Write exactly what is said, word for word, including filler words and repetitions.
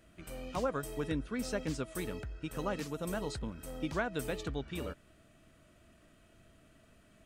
However, within three seconds of freedom, he collided with a metal spoon. He grabbed a vegetable peeler